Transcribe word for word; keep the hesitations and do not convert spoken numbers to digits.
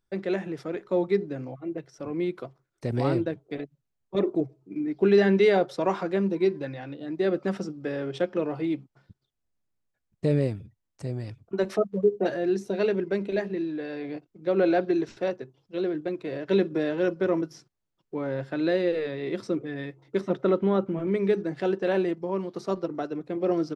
البنك الاهلي فريق قوي جدا، وعندك سيراميكا، تمام. وعندك فاركو. كل دي انديه بصراحه جامده جدا، يعني انديه بتنافس ب- بشكل رهيب. تمام. تمام. عندك فاركو لسه لسه غلب البنك الاهلي الجوله اللي قبل اللي فاتت، غلب البنك غلب غلب بيراميدز، وخلاه يخسر يخسر ثلاث نقط مهمين جدا، خلت الاهلي يبقى هو المتصدر بعد ما كان بيراميدز